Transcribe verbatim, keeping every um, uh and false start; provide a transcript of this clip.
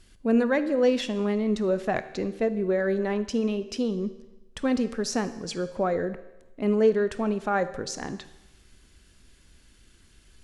When the regulation went into effect in February nineteen eighteen, twenty percent was required, and later twenty-five percent.